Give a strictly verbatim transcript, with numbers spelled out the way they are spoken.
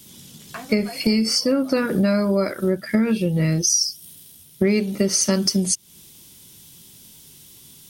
If you still don't know what recursion is, read this sentence.